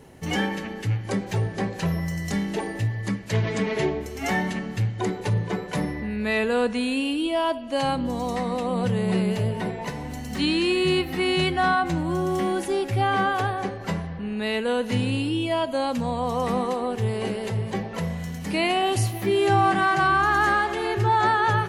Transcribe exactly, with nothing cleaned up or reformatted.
Melodia d'amore, divina musica, melodia d'amore che sfiora l'anima,